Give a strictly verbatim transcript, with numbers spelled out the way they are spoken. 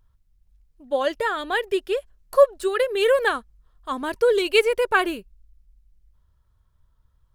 বলটা আমার দিকে খুব জোরে মেরো না। আমার তো লেগে যেতে পারে।